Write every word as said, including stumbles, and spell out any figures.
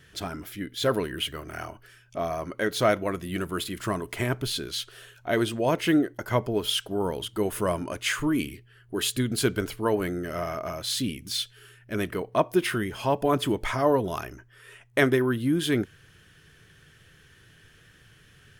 time a few several years ago now, um, outside one of the University of Toronto campuses. I was watching a couple of squirrels go from a tree where students had been throwing uh, uh, seeds, and they'd go up the tree, hop onto a power line, and they were using